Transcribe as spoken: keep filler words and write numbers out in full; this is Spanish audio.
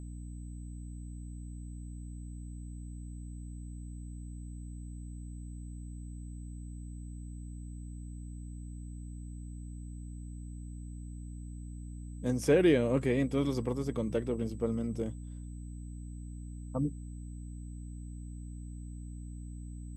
¿En serio? Ok, entonces los soportes de contacto principalmente. A mí-